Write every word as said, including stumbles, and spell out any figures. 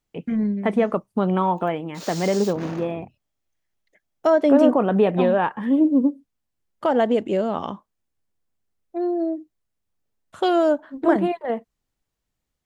อืถ้าเทียบกับมเมืองนอกอะไรอย่างเงี้ยแต่ไม่ได้รู้สึกว่ามันแย่เออจก็คืริงอกฎระเบียบๆต้องเยอะอะ กฎระเบียบเยอะเหรออืมคือเหมือนทุกที่เลย